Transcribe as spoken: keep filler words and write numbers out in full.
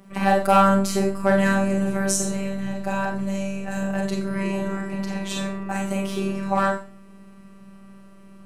had gone to Cornell University and had gotten a, a degree in architecture. I think he, or